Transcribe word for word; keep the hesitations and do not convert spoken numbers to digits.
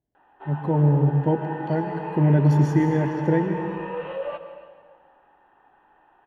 como pop, punk, como una cosa así medio extraña.